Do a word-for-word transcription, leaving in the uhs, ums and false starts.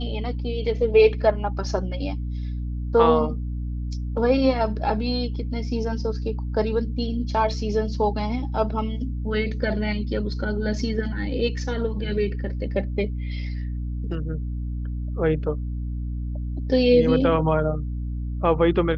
है ना कि जैसे वेट करना पसंद नहीं है। तो हाँ वही है, अब अभी कितने सीजन से उसके करीबन तीन चार सीजन्स हो गए हैं। अब हम वेट कर रहे हैं कि अब उसका अगला सीजन आए। एक साल हो गया वेट करते करते। हम्म, वही तो तो ये ये भी मतलब हमारा, हाँ वही तो मेरे